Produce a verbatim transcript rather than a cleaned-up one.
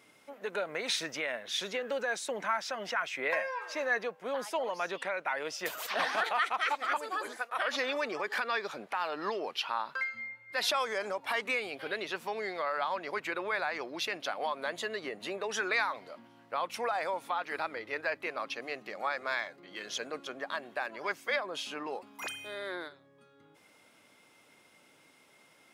这个没时间，时间都在送他上下学，现在就不用送了嘛，就开始打游戏了。而且因为你会看到一个很大的落差。 在校园里头拍电影，可能你是风云儿，然后你会觉得未来有无限展望，男生的眼睛都是亮的。然后出来以后，发觉他每天在电脑前面点外卖，眼神都整天暗淡，你会非常的失落。嗯。